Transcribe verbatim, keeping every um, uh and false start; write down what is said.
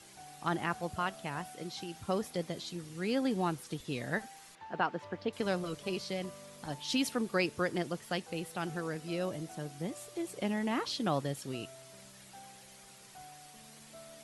on Apple Podcasts, and she posted that she really wants to hear about this particular location. Uh, she's from Great Britain, it looks like, based on her review. And so this is international this week.